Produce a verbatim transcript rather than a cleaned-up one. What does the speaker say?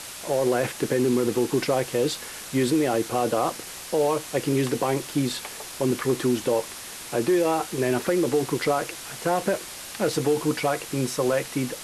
or left depending where the vocal track is, using the iPad app, or I can use the bank keys on the Pro Tools dock. I do that and then I find my vocal track, I tap it, as the vocal track being selected